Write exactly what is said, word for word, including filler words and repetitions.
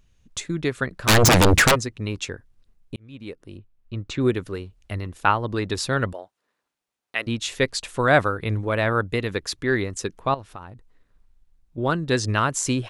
Two different kinds of intrinsic nature, immediately, intuitively, and infallibly discernible, and each fixed forever in whatever bit of experience it qualified. One does not see